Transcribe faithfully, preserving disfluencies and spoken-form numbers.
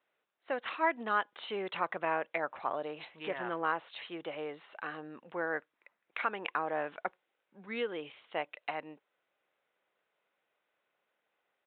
So it's hard not to talk about air quality, yeah. given the last few days. Um, we're coming out of a really thick and